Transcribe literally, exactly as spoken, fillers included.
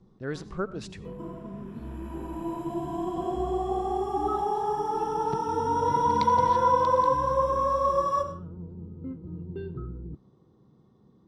There is a purpose to it.